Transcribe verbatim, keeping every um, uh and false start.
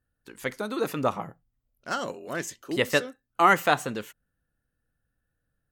Fait que c'est un dude de film d'horreur. Ah ouais, c'est cool. Puis il a fait ça. un Fast and the Furious.